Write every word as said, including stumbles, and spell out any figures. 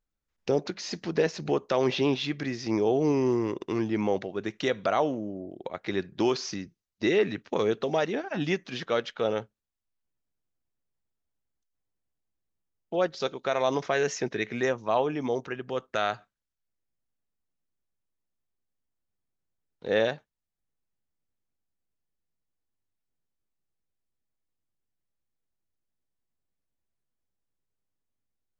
Tanto que se pudesse botar um gengibrezinho ou um, um limão pra poder quebrar o, aquele doce dele, pô, eu tomaria litros de caldo de cana. Pode, só que o cara lá não faz assim, eu teria que levar o limão pra ele botar. É,